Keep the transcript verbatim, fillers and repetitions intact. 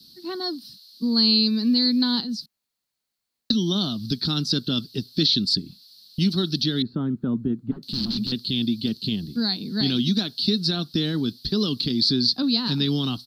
they're kind of lame, and they're not as... I love the concept of efficiency. You've heard the Jerry Seinfeld bit, get candy, get candy, get candy. Right, right. You know, you got kids out there with pillowcases. Oh, yeah. And they want to